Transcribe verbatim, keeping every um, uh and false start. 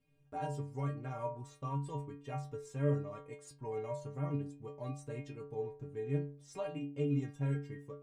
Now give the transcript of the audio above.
But as of right now, we'll start off with Jasper, Sarah and I exploring our surroundings. We're on stage at the Bournemouth Pavilion, slightly alien territory for